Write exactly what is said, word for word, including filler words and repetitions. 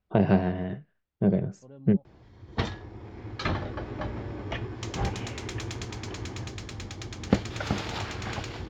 はいはいはいはい。わかります。うん。それも、